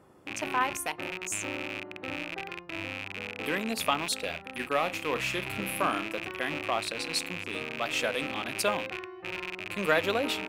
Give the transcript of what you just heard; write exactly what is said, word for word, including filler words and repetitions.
to five seconds. During this final step, your garage door should confirm that the pairing process is complete by shutting on its own. Congratulations!